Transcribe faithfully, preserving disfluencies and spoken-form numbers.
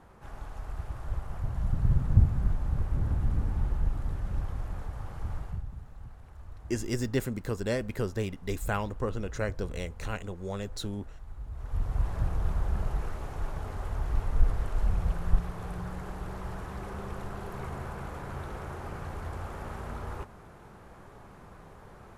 Is is it different because of that? Because they they found the person attractive and kind of wanted to